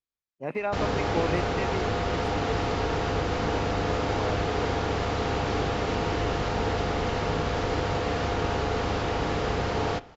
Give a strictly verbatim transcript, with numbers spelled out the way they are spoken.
या फिर आप अपने कॉलेज में भी इसमें कुछ ले सकते हो पार्ट को।